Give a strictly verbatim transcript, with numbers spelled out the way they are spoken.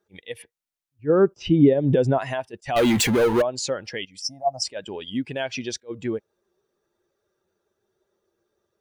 If your T M does not have to tell you to go run certain trades, you see it on the schedule, you can actually just go do it.